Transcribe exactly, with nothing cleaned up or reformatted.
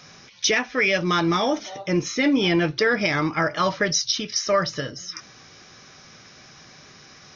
Geoffrey of Monmouth and Simeon of Durham are Alfred's chief sources.